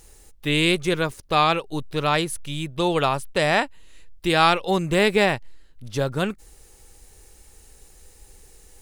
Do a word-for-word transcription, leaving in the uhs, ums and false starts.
तेज-रफ्तार उतराई स्की दौड़ आस्तै त्यार होंदे गै जगन